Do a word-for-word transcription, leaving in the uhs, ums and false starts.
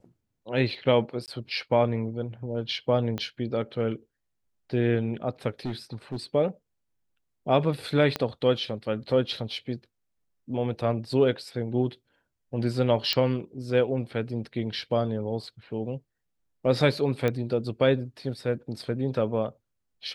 Ich glaube, es wird Spanien gewinnen, weil Spanien spielt aktuell den attraktivsten Fußball. Aber vielleicht auch Deutschland, weil Deutschland spielt momentan so extrem gut. Und die sind auch schon sehr unverdient gegen Spanien rausgeflogen. Was heißt unverdient? Also beide Teams hätten es verdient, aber